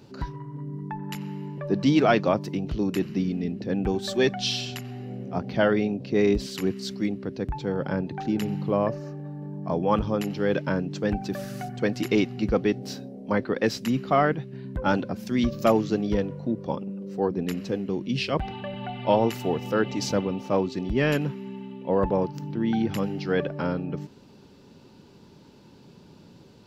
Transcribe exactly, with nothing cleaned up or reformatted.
The deal I got included the Nintendo Switch, a carrying case with screen protector and cleaning cloth, a one hundred twenty-eight gigabit micro S D card, and a three thousand yen coupon for the Nintendo eShop, all for thirty-seven thousand yen, or about three hundred